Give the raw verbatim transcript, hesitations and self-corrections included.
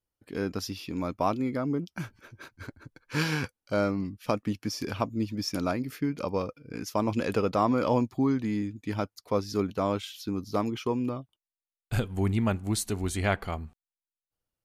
äh, dass ich mal baden gegangen bin. ähm, fand mich bisschen, hab mich ein bisschen allein gefühlt, aber es war noch eine ältere Dame auch im Pool, die, die hat quasi solidarisch, sind wir zusammengeschwommen da. Wo niemand wusste, wo sie herkam.